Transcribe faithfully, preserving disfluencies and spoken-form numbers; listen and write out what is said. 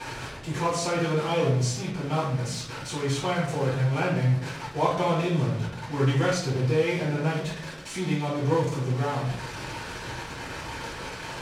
He caught sight of an island steep and mountainous, so he swam for it and landing, walked on inland, where he rested a day and a night, feeding on the growth of the ground.